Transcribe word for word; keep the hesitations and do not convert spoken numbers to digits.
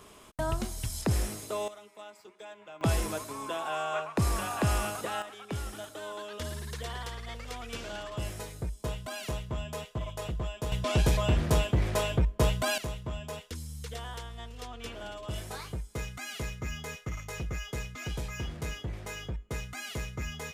Orang pasukan damai Madura, jadi minta tolong jangan ngoni lawan. Jangan ngoni lawan.